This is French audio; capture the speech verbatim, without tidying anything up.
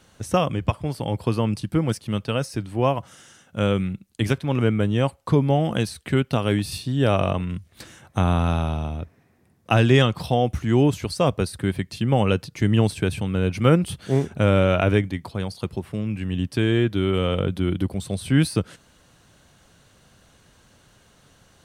Ça, mais par contre, en creusant un petit peu, moi, ce qui m'intéresse, c'est de voir euh, exactement de la même manière comment est-ce que tu as réussi à, à aller un cran plus haut sur ça, parce qu'effectivement, là, tu es mis en situation de management mmh. euh, avec des croyances très profondes d'humilité, de, euh, de, de consensus.